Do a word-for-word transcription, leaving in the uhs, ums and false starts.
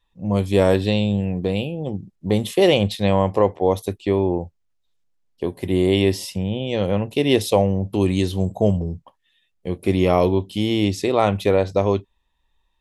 uma viagem bem, bem diferente, né? Uma proposta que eu, que eu criei assim. Eu, eu não queria só um turismo comum. Eu queria algo que, sei lá, me tirasse da rotina.